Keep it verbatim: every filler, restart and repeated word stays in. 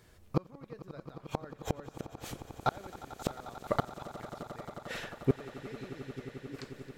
Before we get to the, the hardcore stuff, I would think to start off our podcast with a video game